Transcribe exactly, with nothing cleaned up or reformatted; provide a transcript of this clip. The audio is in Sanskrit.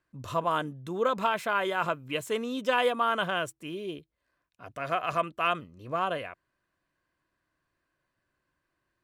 भवान् दूरभाषायाः व्यसनी जायमानः अस्ति, अतः अहं तां निवारयामि।